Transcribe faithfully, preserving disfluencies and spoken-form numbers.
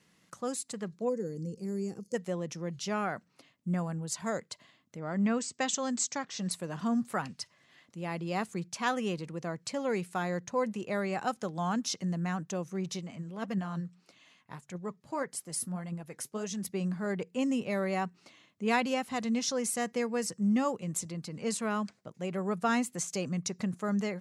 close to the border in the area of the village Rajar. No one was hurt. There are no special instructions for the home front. The I D F retaliated with artillery fire toward the area of the launch in the Mount Dov region in Lebanon. After reports this morning of explosions being heard in the area, the I D F had initially said there was no incident in Israel, but later revised the statement to confirm there